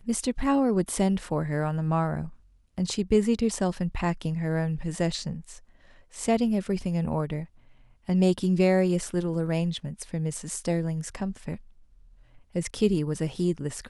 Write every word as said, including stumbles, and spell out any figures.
Mister Power would send for her on the morrow, and she busied herself in packing her own possessions, setting everything in order, and making various little arrangements for Missus Sterling's comfort, as Kitty was a heedless